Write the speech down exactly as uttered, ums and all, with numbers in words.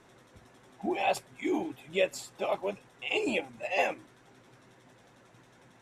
Who asked you to get stuck with any of them?